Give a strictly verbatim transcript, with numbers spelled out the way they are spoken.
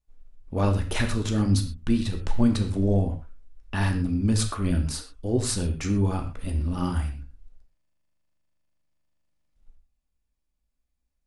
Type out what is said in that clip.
while the kettle drums beat a point of war, and the miscreants also drew up in line.